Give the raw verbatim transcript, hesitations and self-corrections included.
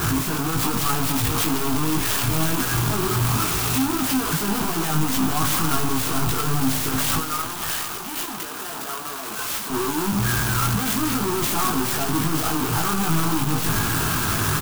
instead of local appliances just in English. And even if you're thinking right now who's lost for ninety cents or even six for nine, if you can get that down to like three, there's reason to stop this guy because I, I don't have money to